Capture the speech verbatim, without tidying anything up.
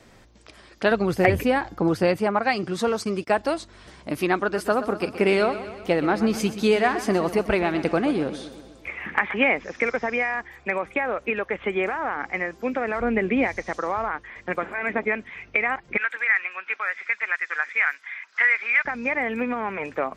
Claro, como usted decía, como usted decía, Marga, incluso los sindicatos, en fin, han protestado porque creo que además ni siquiera se negoció previamente con ellos. Así es, es que lo que se había negociado y lo que se llevaba en el punto de la orden del día que se aprobaba en el Consejo de Administración era que no tuvieran ningún tipo de exigencia en la titulación. Se decidió cambiar en el mismo momento.